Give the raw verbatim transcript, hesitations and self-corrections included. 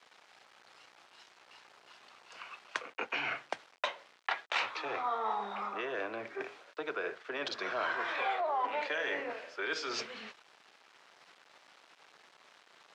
Okay. Oh. Yeah, and look at that. Pretty interesting, huh? Oh, okay. So this is